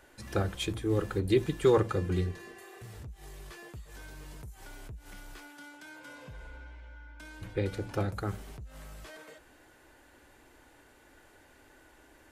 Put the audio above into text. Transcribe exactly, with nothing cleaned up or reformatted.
Так, четверка. Где пятерка, блин? Опять атака.